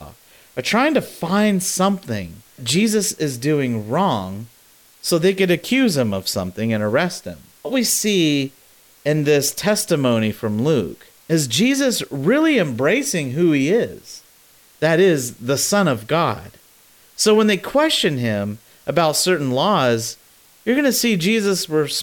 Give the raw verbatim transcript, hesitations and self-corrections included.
are trying to find something Jesus is doing wrong so they could accuse him of something and arrest him. What we see in this testimony from Luke is Jesus really embracing who he is. That is, the Son of God. So when they question him about certain laws, you're going to see Jesus respond